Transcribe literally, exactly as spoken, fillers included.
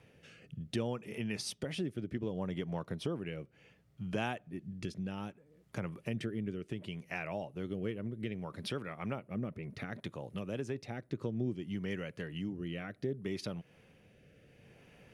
don't, and especially for the people that want to get more conservative, that does not kind of enter into their thinking at all. They're going, wait, I'm getting more conservative. I'm not, I'm not being tactical. No, that is a tactical move that you made right there. You reacted based on